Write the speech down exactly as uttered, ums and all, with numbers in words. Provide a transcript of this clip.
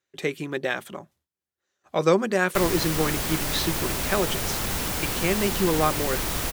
taking modafinil. Although modafinil isn't going to give you super intelligence, it can make you a lot more